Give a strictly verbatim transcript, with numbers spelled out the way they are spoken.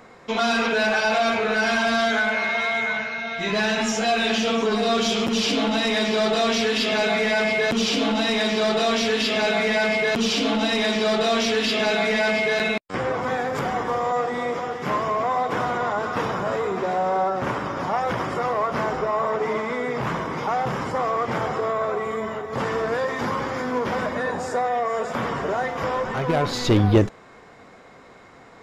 دیدن سرشو گذاشت رو شونه داداشش تربیت شونه داداشش تربیت شونه داداشش تربیت اگر سید